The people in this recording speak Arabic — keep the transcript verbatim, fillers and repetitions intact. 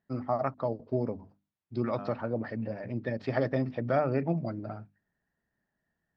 حركة وكورة، دول أكتر آه. حاجة باحبها. أنت في حاجة تانية بتحبها غيرهم والّا؟